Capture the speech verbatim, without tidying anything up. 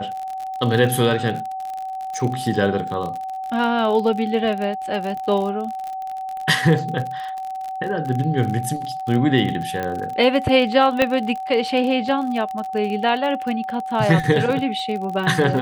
Ama rap söylerken çok iyilerdir falan. Ha, olabilir, evet. Evet, doğru. Herhalde bilmiyorum. Ritim duyguyla ilgili bir şey herhalde. Evet, heyecan ve böyle dikkat şey heyecan yapmakla ilgili derler ya, panik hata yaptır. Öyle bir şey bu bence.